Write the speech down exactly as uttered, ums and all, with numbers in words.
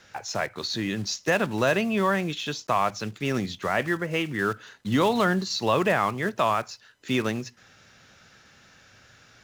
cycle. So you, instead of letting your anxious thoughts and feelings drive your behavior, you'll learn to slow down your thoughts, feelings,